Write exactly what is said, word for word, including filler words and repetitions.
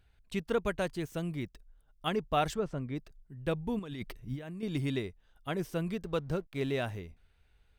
चित्रपटाचे संगीत आणि पार्श्वसंगीत डब्बू मलिक यांनी लिहिले आणि संगीतबद्ध केले आहे.